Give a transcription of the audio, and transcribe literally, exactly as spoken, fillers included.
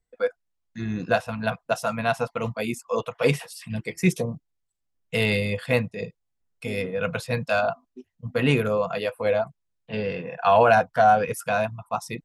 pues, las, la- las amenazas para un país o otros países, sino que existen eh, gente que representa un peligro allá afuera. Eh, ahora cada vez, cada vez más fácil